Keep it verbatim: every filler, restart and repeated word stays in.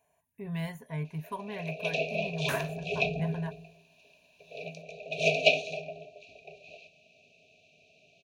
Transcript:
Humez a été formé à l'école illinoise par Bernard.